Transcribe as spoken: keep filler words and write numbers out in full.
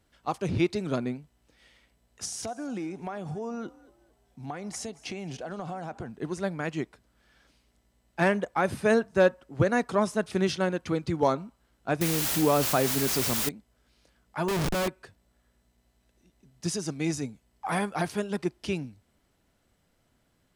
After hating running, suddenly my whole mindset changed. I don't know how it happened. It was like magic. And I felt that when I crossed that finish line at twenty-one, I think in two hours, five minutes or something, I was like, this is amazing. I, am, I felt like a king.